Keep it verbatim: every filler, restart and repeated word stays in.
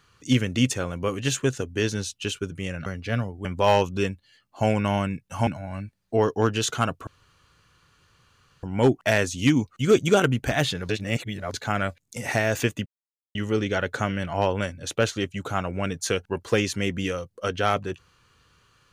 even detailing, but just with a business, just with being an in general, we're involved in hone on, hone on, or or just kind of promote as you, you, you got to be passionate about it. You know, it's kind of have fifty. You really got to come in all in, especially if you kind of wanted to replace maybe a, a job that